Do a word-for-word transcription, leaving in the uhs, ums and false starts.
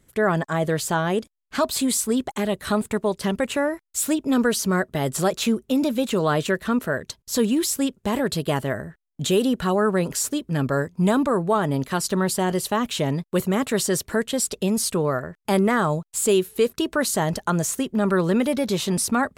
on either side helps you sleep at a comfortable temperature. Sleep Number Smart Beds let you individualize your comfort so you sleep better together. J D Power ranks Sleep Number number one in customer satisfaction with mattresses purchased in-store. And now, save fifty percent on the Sleep Number Limited Edition Smart